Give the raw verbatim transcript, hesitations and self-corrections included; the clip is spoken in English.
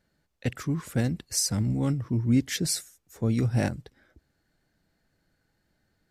A true friend is someone who reaches for your hand.